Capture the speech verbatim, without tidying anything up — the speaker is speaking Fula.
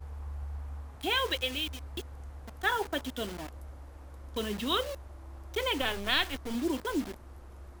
hewɓe e leydi ɗi taw paccuton mo kono joni Sénégal naaɓe ko mburu tan du